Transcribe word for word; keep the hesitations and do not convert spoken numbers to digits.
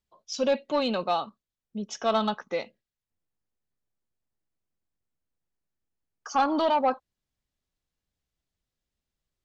それっぽいのが見つからなくて。カンドラばっ